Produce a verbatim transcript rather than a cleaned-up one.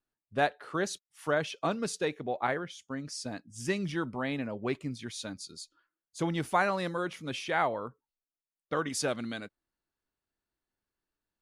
That crisp, fresh, unmistakable Irish Spring scent zings your brain and awakens your senses. So when you finally emerge from the shower, thirty-seven minutes